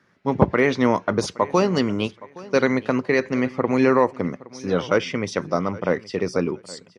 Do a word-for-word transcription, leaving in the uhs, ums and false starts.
Мы по-прежнему обеспокоены некоторыми конкретными формулировками, содержащимися в данном проекте резолюции.